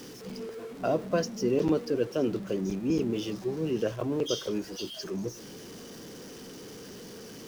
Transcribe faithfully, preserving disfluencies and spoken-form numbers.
Abapasiteri b'amatorero atandukanye biyemeje guhurira hamwe bakabivugutura umuti